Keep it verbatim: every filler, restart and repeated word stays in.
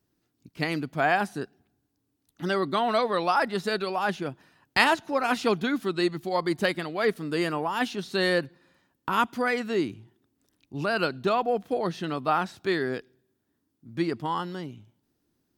It came to pass that when they were going over, Elijah said to Elisha, ask what I shall do for thee before I be taken away from thee. And Elisha said, I pray thee, let a double portion of thy spirit be upon me.